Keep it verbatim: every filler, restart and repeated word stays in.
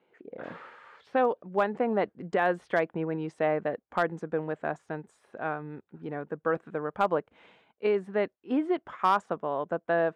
Yeah. So one thing that does strike me when you say that pardons have been with us since, um, you know, the birth of the Republic, is that is it possible that the